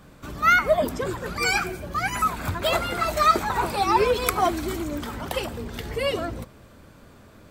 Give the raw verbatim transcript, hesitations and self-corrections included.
Okay, I don't need